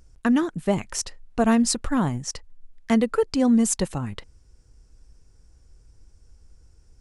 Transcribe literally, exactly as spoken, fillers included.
I'm not vexed, but I'm surprised, and a good deal mystified.